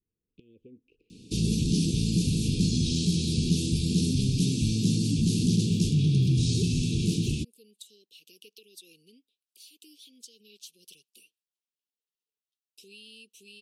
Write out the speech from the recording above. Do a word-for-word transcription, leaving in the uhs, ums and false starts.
I think 근처 바닥에 떨어져 있는 카드 한 장을 집어들었다. 브이 브이